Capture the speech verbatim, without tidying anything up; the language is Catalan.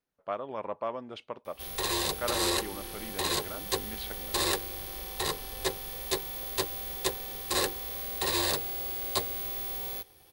El pare l'arrapava en despertar-se, però encara patia una ferida més gran i més sagnant.